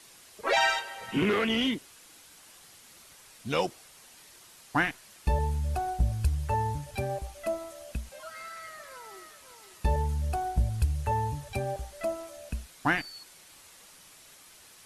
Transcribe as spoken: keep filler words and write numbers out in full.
NANI? Nope.